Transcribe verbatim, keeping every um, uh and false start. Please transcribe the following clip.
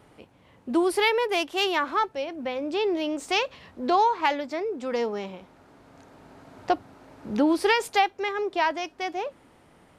दूसरे में देखिए यहाँ पे बेंजीन रिंग से दो हैलोजन जुड़े हुए हैं। तो दूसरे स्टेप में हम क्या देखते थे,